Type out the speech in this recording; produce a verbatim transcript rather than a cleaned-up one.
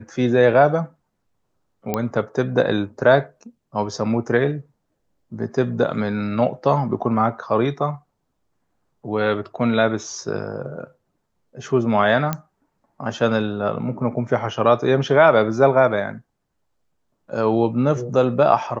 في زي غابة، وانت بتبدأ التراك او بيسموه تريل، بتبدأ من نقطة، بيكون معاك خريطة وبتكون لابس شوز معينة عشان ممكن يكون في حشرات، هي مش غابة بس زي الغابة يعني، وبنفضل بقى